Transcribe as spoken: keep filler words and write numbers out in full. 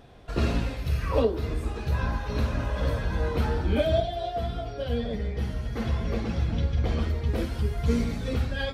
Oh. Love thing.